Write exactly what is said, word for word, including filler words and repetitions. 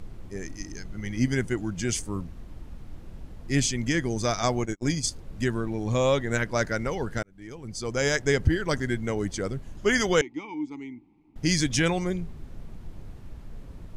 I mean, even if it were just for ish and giggles, I, I would at least give her a little hug and act like I know her kind of deal. And so they they appeared like they didn't know each other. But either way it goes, I mean, he's a gentleman.